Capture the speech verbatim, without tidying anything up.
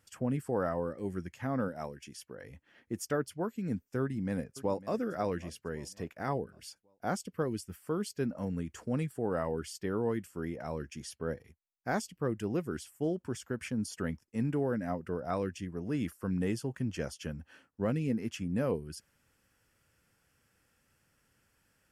twenty-four hour over-the-counter allergy spray. It starts working in thirty minutes, while other allergy sprays take hours. Astepro is the first and only twenty-four hour steroid-free allergy spray. Astepro delivers full prescription-strength indoor and outdoor allergy relief from nasal congestion, runny and itchy nose,